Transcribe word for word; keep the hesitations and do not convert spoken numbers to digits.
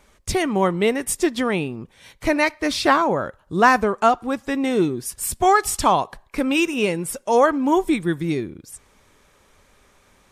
ten more minutes to dream. Connect the shower, lather up with the news, sports talk, comedians, or movie reviews.